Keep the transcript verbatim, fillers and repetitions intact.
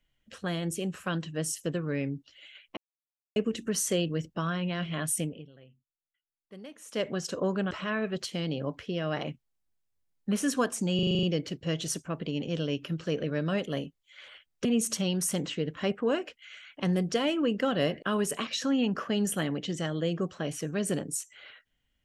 plans in front of us for the room and able to proceed with buying our house in Italy. The next step was to organise power of attorney, or P O A. This is what's needed to purchase a property in Italy completely remotely. Danny's team sent through the paperwork, and the day we got it, I was actually in Queensland, which is our legal place of residence.